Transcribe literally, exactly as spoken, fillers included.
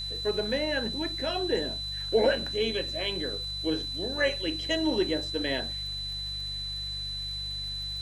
for the man who had come to him. Well, then David's anger was greatly kindled against the man.